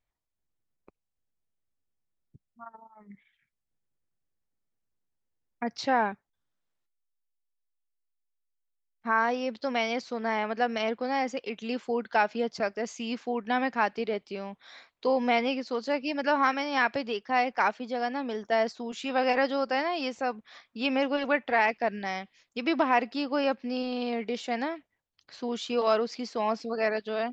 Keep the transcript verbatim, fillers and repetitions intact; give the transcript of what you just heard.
हाँ। अच्छा। हाँ ये तो मैंने सुना है, मतलब मेरे को ना ऐसे इटली फूड काफी अच्छा लगता है, सी फूड ना मैं खाती रहती हूँ। तो मैंने ये सोचा कि मतलब हाँ मैंने यहाँ पे देखा है काफी जगह ना मिलता है सुशी वगैरह जो होता है ना ये सब। ये मेरे को एक बार ट्राई करना है। ये भी बाहर की कोई अपनी डिश है ना, सुशी और उसकी सॉस वगैरह जो है।